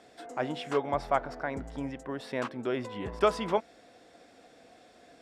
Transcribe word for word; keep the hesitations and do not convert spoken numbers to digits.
a gente viu algumas facas caindo quinze por cento em dois dias. Então assim, vamos